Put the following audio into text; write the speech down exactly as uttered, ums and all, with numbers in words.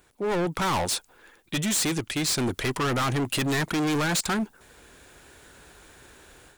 We're old pals. Did you see the piece in the paper about him kidnapping me last time?